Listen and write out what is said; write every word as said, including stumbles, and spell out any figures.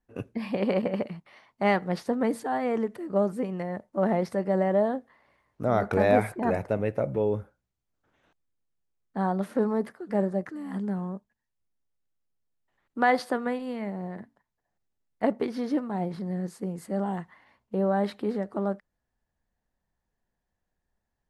É, mas também só ele tá igualzinho, né? O resto da galera Não, a não tá Claire, desse Claire também tá boa. Ah, não fui muito com a cara da Claire, não. Mas também é, é pedir demais, né? Assim, sei lá. Eu acho que já coloquei